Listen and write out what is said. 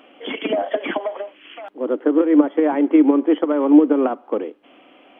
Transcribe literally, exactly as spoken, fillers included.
সেটি আসলে সমগ্র গত ফেব্রুয়ারি মাসে আইনটি মন্ত্রিসভায় অনুমোদন লাভ করে।